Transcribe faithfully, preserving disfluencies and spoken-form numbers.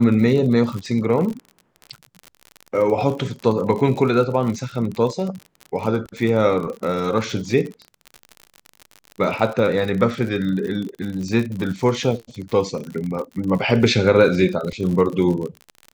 من مية ل مية وخمسين جرام، آه، واحطه في الطاسه. بكون كل ده طبعا مسخن الطاسه وحاطط فيها آه، رشه زيت بقى. حتى يعني بفرد ال... ال... الزيت بالفرشه في الطاسه، ما ما بحبش اغرق زيت علشان برضو